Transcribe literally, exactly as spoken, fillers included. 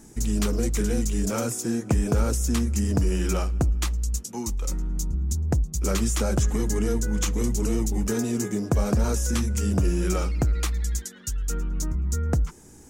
Gina mekele gina se gina se gimela buta la vista chikwe guregu chikwe guregu beni rugimpa nasi gimela